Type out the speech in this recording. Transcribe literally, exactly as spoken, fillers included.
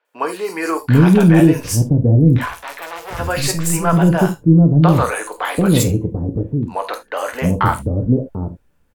मैले मेरो खाता ब्यालेन्स आवश्यक सीमाभन्दा तल रहेको पाएपछि म त डरले